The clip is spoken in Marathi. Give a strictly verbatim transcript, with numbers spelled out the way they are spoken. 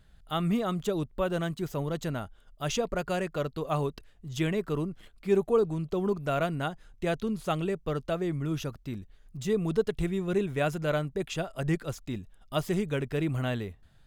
आम्ही आमच्या उत्पादनांची संरचना अशा प्रकारे करतो आहोत जेणेकरून किरकोळ गुंतवणूकदारांना त्यातून चांगले परतावे मिळू शकतील, जे मुदत ठेवीवरील व्याजदरांपेक्षा अधिक असतील, असेही गडकरी म्हणाले.